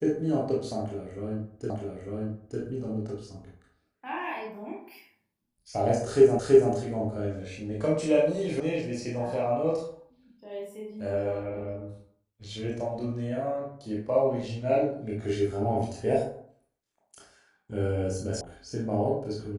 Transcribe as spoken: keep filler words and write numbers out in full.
Peut-être mis en top cinq là, j'aurais peut-être peut mis dans mon top cinq. Ah, et donc? Ça reste très, très intriguant quand même, la Chine. Mais comme tu l'as mis, je vais, je vais essayer d'en faire un autre. Tu vas essayer d'innover un peu. Euh, je vais t'en donner un qui est pas original, mais que j'ai vraiment envie de faire. Euh, c'est bah, c'est le Maroc, parce que